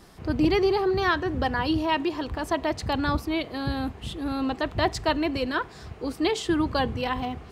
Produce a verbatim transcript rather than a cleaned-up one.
तो धीरे धीरे हमने आदत बनाई है, अभी हल्का सा टच करना उसने आ, श, आ, मतलब टच करने देना उसने शुरू कर दिया है।